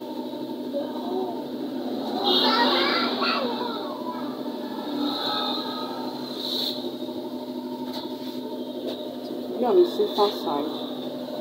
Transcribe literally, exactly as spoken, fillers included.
Regardez, c'est face side.